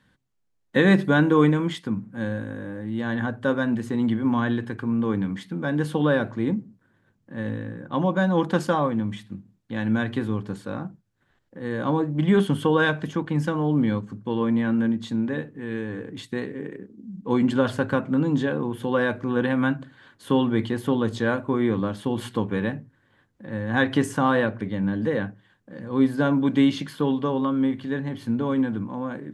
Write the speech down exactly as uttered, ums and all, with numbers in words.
Evet, ben de oynamıştım. Ee, yani hatta ben de senin gibi mahalle takımında oynamıştım. Ben de sol ayaklıyım. Ee, ama ben orta saha oynamıştım. Yani merkez orta saha. Ee, ama biliyorsun sol ayakta çok insan olmuyor futbol oynayanların içinde. Ee, işte e, oyuncular sakatlanınca o sol ayaklıları hemen sol beke, sol açığa koyuyorlar. Sol stopere. Ee, herkes sağ ayaklı genelde ya. Ee, o yüzden bu değişik solda olan mevkilerin hepsinde oynadım. Ama